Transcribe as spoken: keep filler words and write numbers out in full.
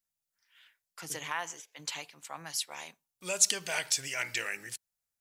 Because it has. It's been taken from us, right? Let's get back to the undoing. We've